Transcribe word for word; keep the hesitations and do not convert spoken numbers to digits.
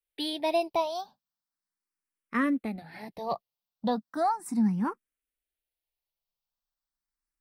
ピーバレンタイン、あんたのハートをロックオンするわよ。